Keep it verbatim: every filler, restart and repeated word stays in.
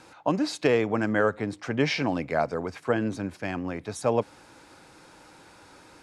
On this day, when Americans traditionally gather with friends and family to celebrate